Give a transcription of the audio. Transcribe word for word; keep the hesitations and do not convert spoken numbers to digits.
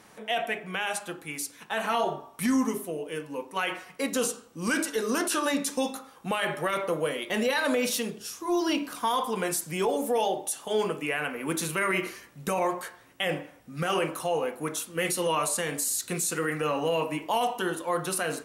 epic masterpiece at how beautiful it looked. Like, it just lit it literally took my breath away. And the animation truly complements the overall tone of the anime, which is very dark and melancholic, which makes a lot of sense considering that a lot of the authors are just as